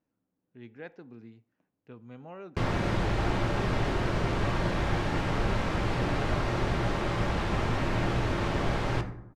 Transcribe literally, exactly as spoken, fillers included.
Regrettably, the memorial garden is no longer used for public use.